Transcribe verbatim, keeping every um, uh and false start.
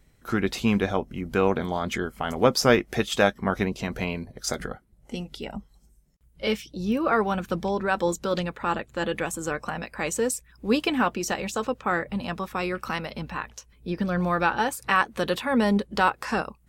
recruit a team to help you build and launch your final website, pitch deck, marketing campaign, et cetera. Thank you. If you are one of the bold rebels building a product that addresses our climate crisis, we can help you set yourself apart and amplify your climate impact. You can learn more about us at the determined dot co.